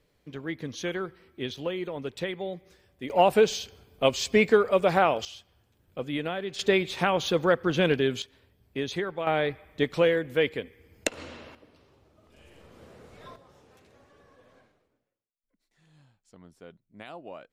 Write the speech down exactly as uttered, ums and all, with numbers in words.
To reconsider is laid on the table the office of Speaker of the House of the United States House of Representatives is hereby declared vacant. Someone said, now what?